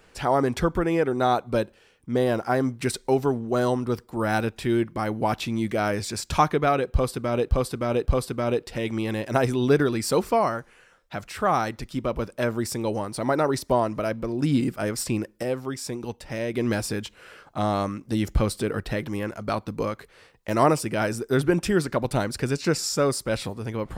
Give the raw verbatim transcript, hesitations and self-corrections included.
it's how I'm interpreting it or not, but man, I'm just overwhelmed with gratitude by watching you guys just talk about it, post about it, post about it, post about it, tag me in it. And I literally, so far, have tried to keep up with every single one. So I might not respond, but I believe I have seen every single tag and message um, that you've posted or tagged me in about the book. And honestly, guys, there's been tears a couple times because it's just so special to think about